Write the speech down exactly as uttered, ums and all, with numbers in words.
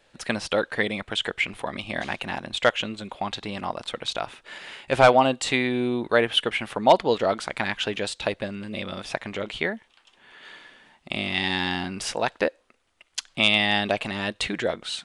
It's going to start creating a prescription for me here, and I can add instructions and quantity and all that sort of stuff. If I wanted to write a prescription for multiple drugs, I can actually just type in the name of a second drug here and select it, and I can add two drugs.